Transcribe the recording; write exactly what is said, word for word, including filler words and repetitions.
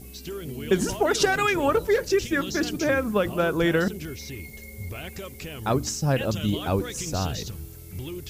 Steering wheel. Is this foreshadowing? What if we actually see a fish with hands like that later? Outside of the outside.